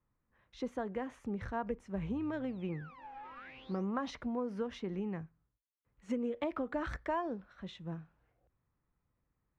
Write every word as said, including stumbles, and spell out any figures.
שסרגה שמיכה בצבעים מריבים, ממש כמו זו של לינה. זה נראה כל כך קל, חשבה.